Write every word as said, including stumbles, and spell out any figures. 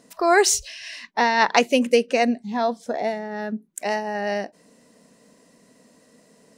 of course. Uh, I think they can help uh, uh,